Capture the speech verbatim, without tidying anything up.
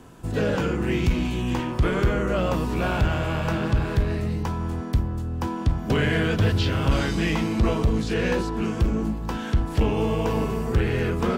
The river of light, where the charming roses bloom forever